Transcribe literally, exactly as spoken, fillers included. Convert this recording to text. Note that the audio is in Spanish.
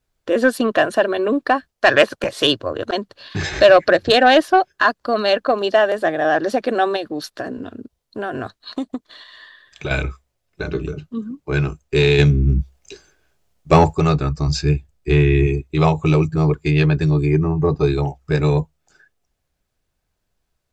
eso sin cansarme nunca. Tal vez que sí, obviamente, pero prefiero eso a comer comida desagradable, o sea que no me gusta, no, no, no. Claro, claro, claro. Ujú. Bueno, em, vamos con otra entonces. Eh, y vamos con la última porque ya me tengo que ir en un rato, digamos. Pero